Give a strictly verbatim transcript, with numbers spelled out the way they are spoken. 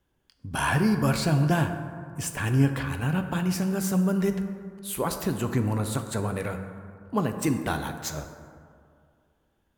भारी वर्षा हुँदा स्थानीय खाना र पानीसँग सम्बन्धित स्वास्थ्य जोखिम हुन सक्छ भनेर मलाई चिन्ता लाग्छ।